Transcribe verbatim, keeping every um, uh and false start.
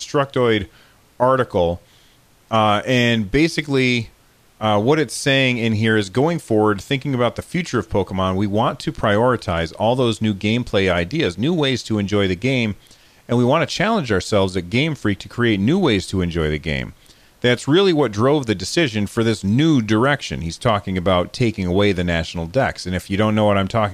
Structoid article. Uh, and basically, uh, what it's saying in here is going forward, thinking about the future of Pokemon, we want to prioritize all those new gameplay ideas, new ways to enjoy the game, and we want to challenge ourselves at Game Freak to create new ways to enjoy the game. That's really what drove the decision for this new direction. He's talking about taking away the national dex. And if you don't know what I'm talking